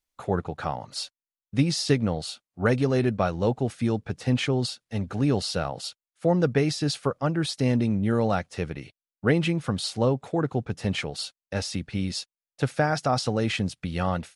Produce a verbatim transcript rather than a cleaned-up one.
cortical columns. These signals, regulated by local field potentials and glial cells, form the basis for understanding neural activity, ranging from slow cortical potentials, S C Ps, to fast oscillations beyond